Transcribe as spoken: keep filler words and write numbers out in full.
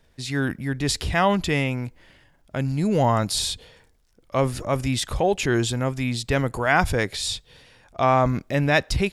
is you're you're discounting a nuance of of these cultures and of these demographics, um, and that takes